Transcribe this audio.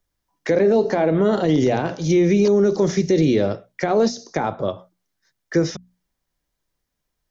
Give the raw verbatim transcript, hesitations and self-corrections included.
Carrer del Carme enllà hi havia una confiteria, ca l'Escapa, que feia